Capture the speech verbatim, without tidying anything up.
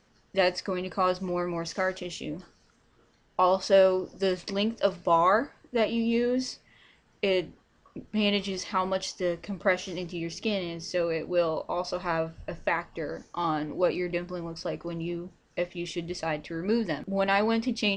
that's going to cause more and more scar tissue. Also, the length of bar that you use, it manages how much the compression into your skin is, so it will also have a factor on what your dimpling looks like when you if you should decide to remove them. When I went to change